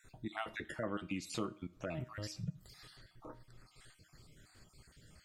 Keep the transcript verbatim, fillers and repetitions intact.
you have to cover these certain things.